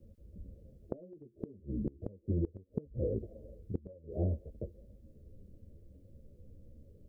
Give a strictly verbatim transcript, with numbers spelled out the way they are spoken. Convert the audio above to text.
Why would a pigeon be talking with a foothold? The very opposite.